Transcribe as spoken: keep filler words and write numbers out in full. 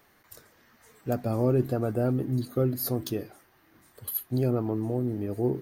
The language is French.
La parole est à Madame Nicole Sanquer, pour soutenir l'amendement numéro